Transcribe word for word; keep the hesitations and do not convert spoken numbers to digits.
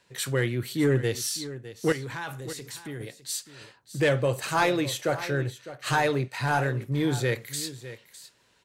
where you hear this, where you have this experience. They're both highly structured, highly patterned musics,